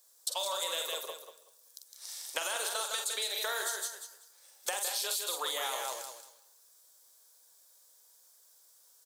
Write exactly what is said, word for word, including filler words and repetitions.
are inevitable. Now that is not meant to be an encouragement. That's just the reality.